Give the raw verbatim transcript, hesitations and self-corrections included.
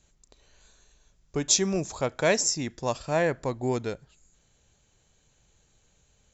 почему в хакассии плохая погода